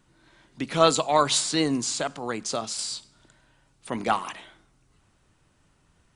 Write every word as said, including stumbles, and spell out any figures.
because our sin separates us from God.